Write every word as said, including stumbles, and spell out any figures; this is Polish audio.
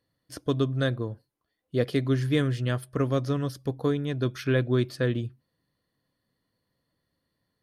Nic podobnego. Jakiegoś więźnia wprowadzono spokojnie do przyległej celi.